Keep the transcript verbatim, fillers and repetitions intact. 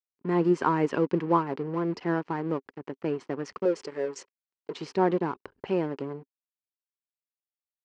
Maggie's eyes opened wide in one terrified look at the face that was close to hers, and she started up, pale again.